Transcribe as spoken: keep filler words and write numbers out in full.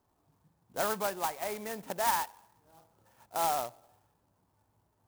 Everybody like amen to that. Uh,